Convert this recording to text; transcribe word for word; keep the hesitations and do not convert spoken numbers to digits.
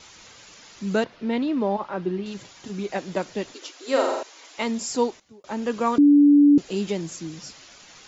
But many more are believed to be abducted each year and sold to underground agencies.